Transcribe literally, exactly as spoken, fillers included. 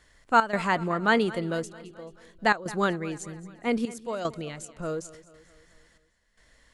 Father had more money than most people. That was one reason, and he spoiled me, I suppose.